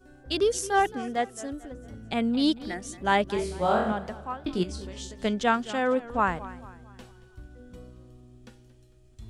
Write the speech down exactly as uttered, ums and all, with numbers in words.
It is certain that simplicity and meekness, like it were not the qualities which the conjuncture required.